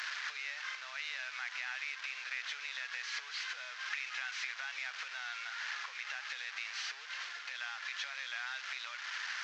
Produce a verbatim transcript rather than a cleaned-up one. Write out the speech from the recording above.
Noi, maghiarii din regiunile de sus, prin Transilvania până în comitatele din sud, de la picioarele Alpilor